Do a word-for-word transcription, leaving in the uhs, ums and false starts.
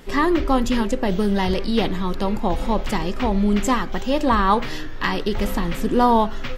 ค่ะก่อนที่เราจะไปเบิ่งรายละเอียดเราต้องขอขอบใจข้อมูลจากประเทศลาวไอเอกสารสุดหล่อ